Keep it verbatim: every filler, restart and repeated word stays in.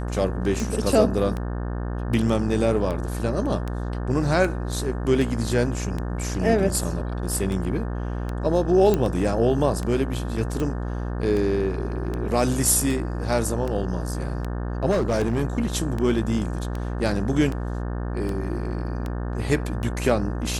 çarpı beş yüz kazandıran bilmem neler vardı filan ama bunun her şey böyle gideceğini düşün, düşünüyor evet. insanlar yani senin gibi. Ama bu olmadı yani olmaz. Böyle bir yatırım e, rallisi her zaman olmaz yani. Ama gayrimenkul için bu böyle değildir. Yani bugün e, hep dükkan, iş